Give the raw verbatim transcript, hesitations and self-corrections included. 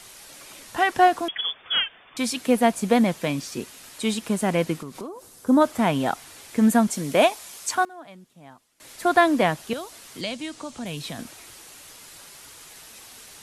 팔팔공 주식회사 지벤에프엔씨, 주식회사 레드구구, 금호타이어, 금성침대, 천호앤케어, 초당대학교, 레뷰코퍼레이션,